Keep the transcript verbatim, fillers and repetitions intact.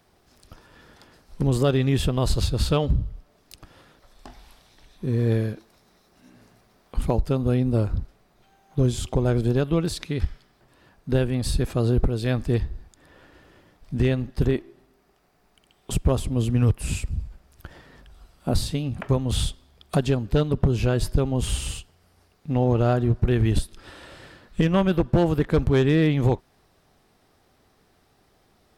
Vamos dar início à nossa sessão, é, faltando ainda dois colegas vereadores que devem se fazer presente dentre os próximos minutos. Assim, vamos adiantando, pois já estamos no horário previsto. Em nome do povo de Campo Herê, invoco